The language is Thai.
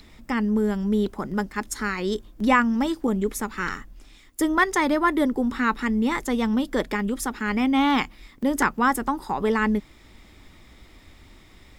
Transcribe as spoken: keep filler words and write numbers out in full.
การเมืองมีผลบังคับใช้ยังไม่ควรยุบสภาจึงมั่นใจได้ว่าเดือนกุมภาพันธ์เนี้ยจะยังไม่เกิดการยุบสภาแน่ๆเนื่องจากว่าจะต้องขอเวลาหนึ่ง